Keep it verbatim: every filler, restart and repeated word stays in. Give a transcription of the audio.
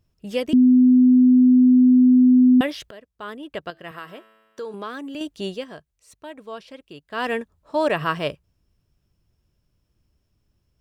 यदि फर्श पर पानी टपक रहा है तो मान लें कि यह स्पड वॉशर के कारण हो रहा है।